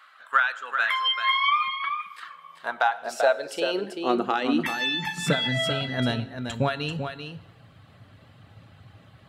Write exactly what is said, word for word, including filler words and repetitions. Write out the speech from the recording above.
Gradual bend. And back to and seventeen, back to seventeen on the high E, seventeen, and then, and then twenty. twenty.